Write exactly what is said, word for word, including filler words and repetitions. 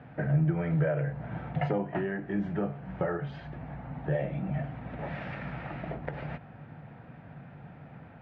and I'm doing better. So here is the first thing.